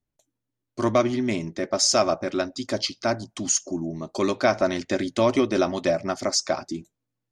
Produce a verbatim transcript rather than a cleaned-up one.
Probabilmente passava per l'antica città di Tusculum collocata nel territorio della moderna Frascati.